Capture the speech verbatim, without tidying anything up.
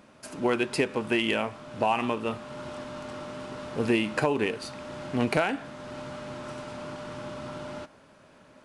where the tip of the uh, bottom of the of the coat is. Okay?